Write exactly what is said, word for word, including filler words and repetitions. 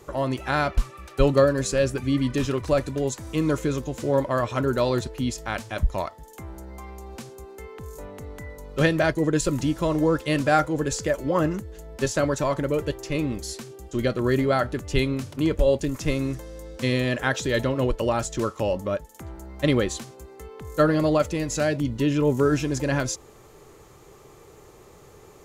on the app. Bill Gardner says that V V digital collectibles in their physical form are one hundred dollars a piece at Epcot. So heading back over to some decon work and back over to Sket one. This time we're talking about the Tings. So we got the radioactive Ting, Neapolitan Ting, and actually I don't know what the last two are called, but anyways, starting on the left hand side, the digital version is going to have